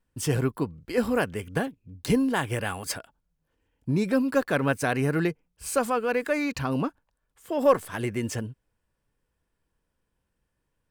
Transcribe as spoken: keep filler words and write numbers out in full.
मान्छेहरूको बेहोरा देख्दा घिन लागेर आउँछ। निगमका कर्मचारीहरूले सफा गरेकै ठाउँमा फोहोर फालिदिन्छन्।